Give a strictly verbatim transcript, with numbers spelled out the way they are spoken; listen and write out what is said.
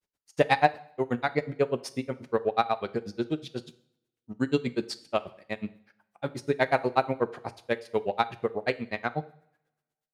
sad that we're not going to be able to see him for a while because this was just really good stuff. And obviously, I got a lot more prospects to watch, but right now,